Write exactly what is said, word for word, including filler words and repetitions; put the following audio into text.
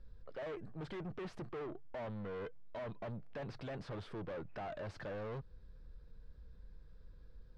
måske den bedste bog om, øh, om, om dansk landsholdsfodbold, der er skrevet.